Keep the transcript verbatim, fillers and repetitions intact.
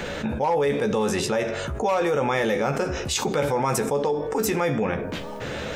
Huawei P douăzeci Lite cu o aliură mai elegantă și cu performanțe foto puțin mai bune.